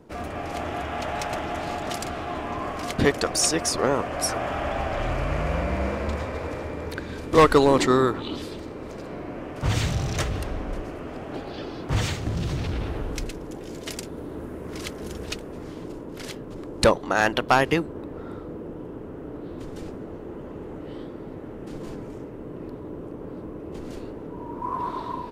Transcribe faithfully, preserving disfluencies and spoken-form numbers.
Picked up six rounds. Rocket launcher. Don't mind if I do.